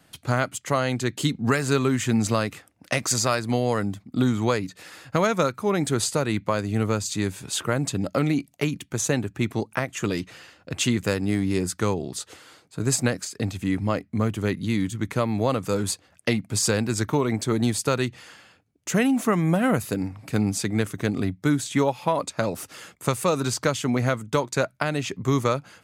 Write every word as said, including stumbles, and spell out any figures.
perhaps trying to keep resolutions like exercise more and lose weight. However, according to a study by the University of Scranton, only eight percent of people actually achieve their New Year's goals. So this next interview might motivate you to become one of those eight percent, as according to a new study, training for a marathon can significantly boost your heart health. For further discussion, we have Doctor Anish Buva